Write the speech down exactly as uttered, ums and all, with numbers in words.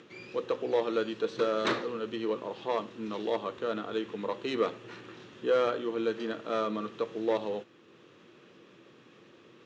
واتقوا الله الذي تساءلون به والأرحام إن الله كان عليكم رقيبا يا أيها الذين آمنوا اتقوا الله